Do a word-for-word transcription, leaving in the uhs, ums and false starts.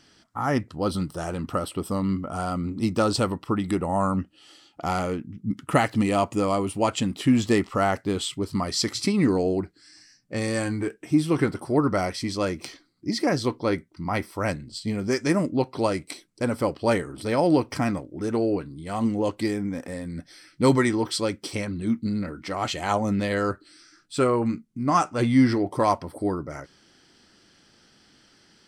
I wasn't that impressed with him. Um, he does have a pretty good arm. Uh, cracked me up, though. I was watching Tuesday practice with my sixteen-year-old, and he's looking at the quarterbacks. He's like, these guys look like my friends. You know, they, they don't look like N F L players. They all look kind of little and young looking, and nobody looks like Cam Newton or Josh Allen there. So not a usual crop of quarterback.